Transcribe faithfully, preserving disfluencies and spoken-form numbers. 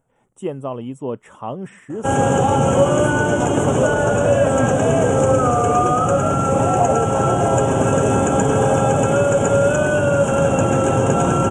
建造了一座长十四米